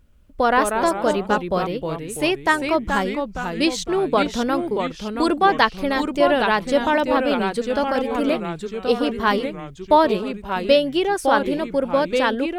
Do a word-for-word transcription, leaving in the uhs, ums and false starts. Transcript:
ପରାସ୍ତ କରିବା ପରେ ସେ ତାଙ୍କ ଭାଇ ବିଷ୍ଣୁବର୍ଦ୍ଧନଙ୍କୁ ପୂର୍ବ ଦାକ୍ଷିଣାତ୍ୟର ରାଜ୍ୟପାଳ ଭାବେ ନିଯୁକ୍ତ କରିଥିଲେ। ଏହି ଭାଇ ପରେ ବେଙ୍ଗିର ସ୍ୱାଧୀନ ପୂର୍ବ ଚାଲୁକ୍ୟ